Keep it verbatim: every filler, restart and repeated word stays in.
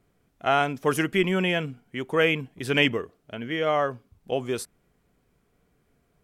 And for the European Union, Ukraine is a neighbor, and we are obviously